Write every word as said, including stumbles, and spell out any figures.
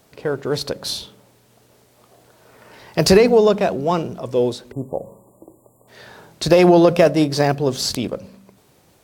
characteristics. And today we'll look at one of those people. Today we'll look at the example of Stephen.